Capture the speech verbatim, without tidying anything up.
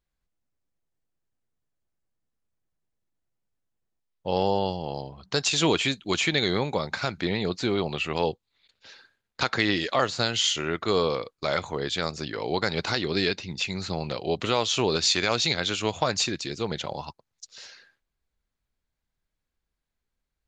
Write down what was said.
哦，但其实我去我去那个游泳馆看别人游自由泳的时候，他可以二三十个来回这样子游，我感觉他游的也挺轻松的。我不知道是我的协调性，还是说换气的节奏没掌握好。